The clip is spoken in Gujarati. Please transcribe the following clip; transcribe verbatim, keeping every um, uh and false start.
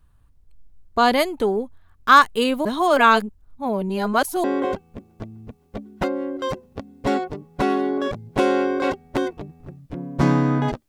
પરંતુ આ એવો રાગ નિયમસો